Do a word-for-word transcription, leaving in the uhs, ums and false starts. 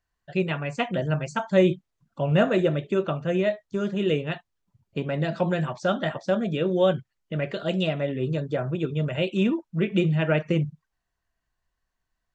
khi nào mày xác định là mày sắp thi. Còn nếu bây giờ mày chưa cần thi á, chưa thi liền á, thì mày nên không nên học sớm, tại học sớm nó dễ quên. Thì mày cứ ở nhà mày luyện dần dần, ví dụ như mày thấy yếu reading hay writing